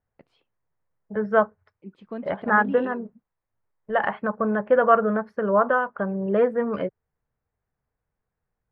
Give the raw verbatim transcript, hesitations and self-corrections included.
بالظبط. انتي كنتي احنا بتعملي ايه؟ عندنا، لا احنا كنا كده برضو نفس الوضع، كان لازم